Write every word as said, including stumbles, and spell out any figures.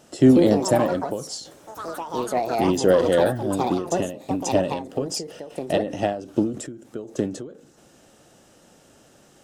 two, two antenna, antenna inputs. inputs. These right here. These right here. Antenna, the antenna, antenna, antenna inputs. And it has Bluetooth built into it.